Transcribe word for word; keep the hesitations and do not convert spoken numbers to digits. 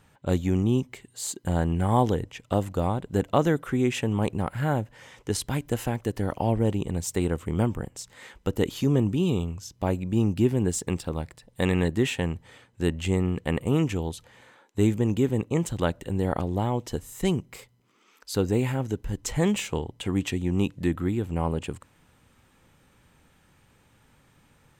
a unique uh, knowledge of God that other creation might not have, despite the fact that they're already in a state of remembrance. But that human beings, by being given this intellect, and in addition, the jinn and angels, they've been given intellect and they're allowed to think. So they have the potential to reach a unique degree of knowledge of God.